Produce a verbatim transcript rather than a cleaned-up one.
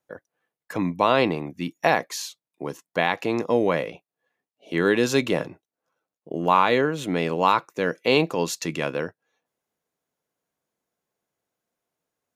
combining the X with backing away. Here it is again. Liars may lock their ankles together